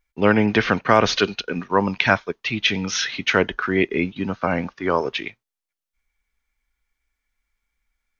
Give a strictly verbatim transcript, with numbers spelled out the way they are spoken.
Learning different Protestant and Roman Catholic teachings, he tried to create a unifying theology.